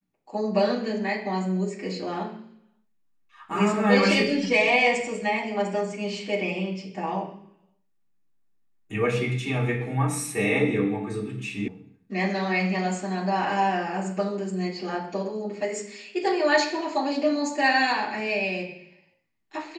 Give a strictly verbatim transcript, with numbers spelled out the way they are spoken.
com bandas, né? Com as músicas de lá. Eles são Ah, eu todos cheios achei que, de gestos, né? Tem umas dancinhas diferentes e tal. eu achei que tinha a ver com a série, alguma coisa do tipo. Né? Não, é relacionado a- a- às bandas, né? De lá, todo mundo faz isso. E também eu acho que é uma forma de demonstrar é,